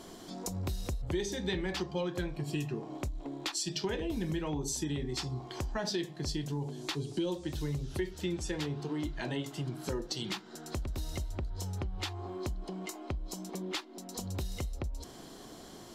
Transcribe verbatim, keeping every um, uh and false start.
Visit the Metropolitan Cathedral. Situated in the middle of the city, this impressive cathedral was built between fifteen seventy-three and eighteen thirteen.